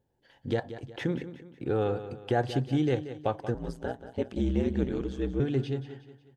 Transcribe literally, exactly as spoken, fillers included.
Ger- tüm e, gerçekliğiyle baktığımızda hep iyileri görüyoruz ve böylece